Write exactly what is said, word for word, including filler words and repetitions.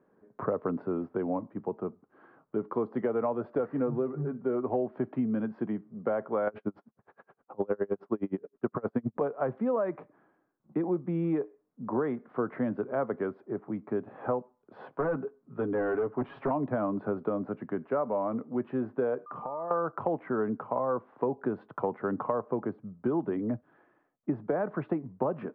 preferences. They want people to live close together and all this stuff. You know, live, the, the whole fifteen-minute city backlash is hilariously depressing. But I feel like it would be great for transit advocates if we could help spread the narrative, which Strong Towns has done such a good job on, which is that car culture and car-focused culture and car-focused building is bad for state budgets.